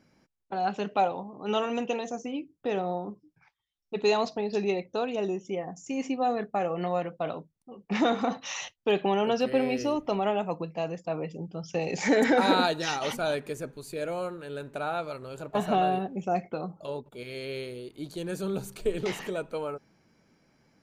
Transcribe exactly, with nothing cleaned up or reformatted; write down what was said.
para hacer paro. Normalmente no es así, pero le pedíamos permiso al director y él decía, sí, sí va a haber paro, no va a haber paro. Pero como no nos dio permiso, Ok. tomaron la facultad esta vez, entonces. Ah, ya, o sea, de que se pusieron en la entrada para no dejar pasar a nadie. Ajá, exacto. Ok. ¿Y quiénes son los que los que la tomaron?